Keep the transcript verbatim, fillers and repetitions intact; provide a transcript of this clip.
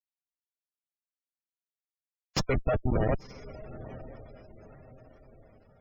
Espectacular.